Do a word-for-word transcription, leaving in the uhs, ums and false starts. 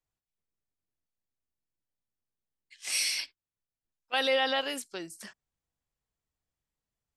¿Cuál era la respuesta?